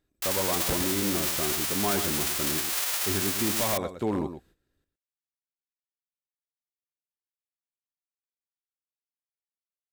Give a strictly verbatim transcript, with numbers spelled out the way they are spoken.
tavallaan kun on niin innoissaan siitä maisemasta, niin ei se nyt niin pahalle tunnu.